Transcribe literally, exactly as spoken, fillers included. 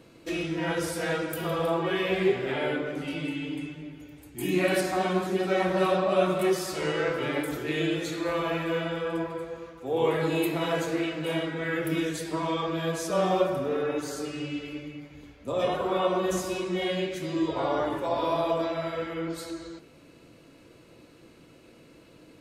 He has sent away empty. He has come to the help of his servant Israel, for he has remembered his promise of mercy, the promise he made to our fathers,